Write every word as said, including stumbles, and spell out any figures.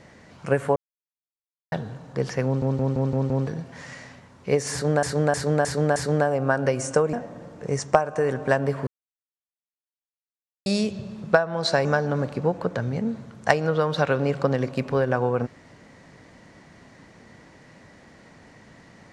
reforma del segundo mundo. Es una, una, una, una, una demanda histórica, es parte del plan de justicia. Y vamos, ahí mal no me equivoco también, ahí nos vamos a reunir con el equipo de la gobernación.